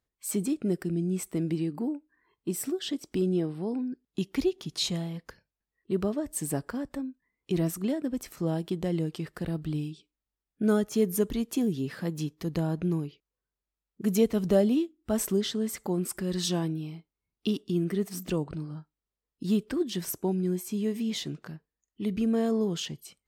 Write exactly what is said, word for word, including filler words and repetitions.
сидеть на каменистом берегу и слушать пение волн и крики чаек, любоваться закатом и разглядывать флаги далеких кораблей. Но отец запретил ей ходить туда одной. Где-то вдали послышалось конское ржание, и Ингрид вздрогнула. Ей тут же вспомнилась ее Вишенка, любимая лошадь,